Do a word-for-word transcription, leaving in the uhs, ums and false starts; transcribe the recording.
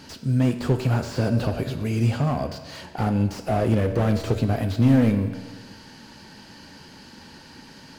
make talking about certain topics really hard. And uh, you know, Brian's talking about engineering